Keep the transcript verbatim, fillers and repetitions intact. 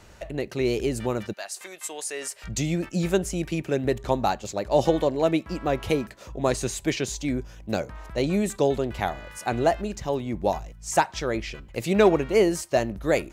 Technically, it is one of the best food sources. Do you even see people in mid-combat just like, oh, hold on, let me eat my cake or my suspicious stew? No, they use golden carrots, and let me tell you why. Saturation. If you know what it is, then great.